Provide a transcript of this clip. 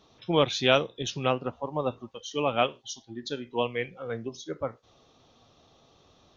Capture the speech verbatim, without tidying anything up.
comercial és una altra forma de protecció legal que s'utilitza habitualment en la indústria per